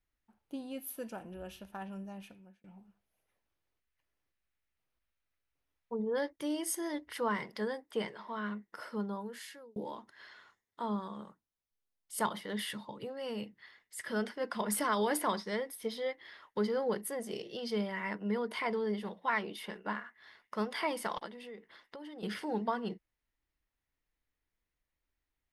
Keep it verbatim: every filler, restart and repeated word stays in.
第一次转折是发生在什么时候？我觉得第一次转折的点的话，可能是我，呃，小学的时候，因为可能特别搞笑。我小学其实，我觉得我自己一直以来没有太多的这种话语权吧，可能太小了，就是都是你父母帮你